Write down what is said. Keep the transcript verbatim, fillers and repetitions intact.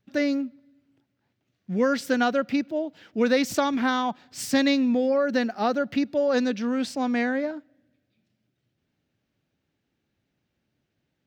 something worse than other people? Were they somehow sinning more than other people in the Jerusalem area?